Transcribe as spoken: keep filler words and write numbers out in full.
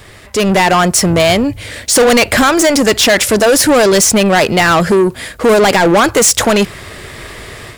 that on to men. So when it comes into the church, for those who are listening right now who who are like, I want this twenty